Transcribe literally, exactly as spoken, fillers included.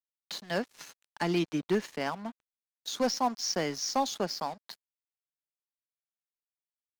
neuf allée des Deux Fermes, soixante-seize cent soixante